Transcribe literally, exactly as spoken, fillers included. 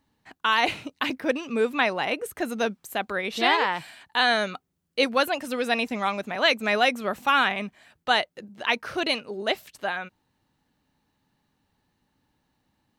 I I couldn't move my legs because of the separation. Yeah. Um, it wasn't because there was anything wrong with my legs. My legs were fine, but I couldn't lift them.